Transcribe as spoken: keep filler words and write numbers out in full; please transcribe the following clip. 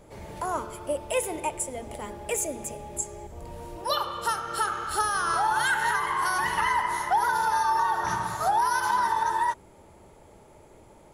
Ah, it is an excellent plan, isn't it?